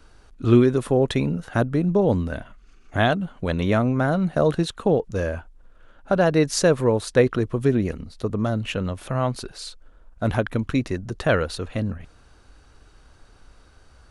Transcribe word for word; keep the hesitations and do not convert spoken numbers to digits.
Louis the Fourteenth had been born there, had, when a young man, held his court there, had added several stately pavilions to the mansion of Francis, and had completed the terrace of Henry.